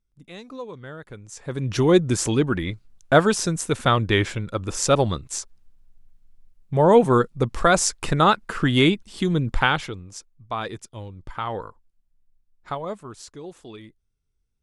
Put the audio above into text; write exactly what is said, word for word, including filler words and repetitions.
The Anglo-Americans have enjoyed this liberty ever since the foundation of the settlements. Moreover, the press cannot create human passions by its own power, however skillfully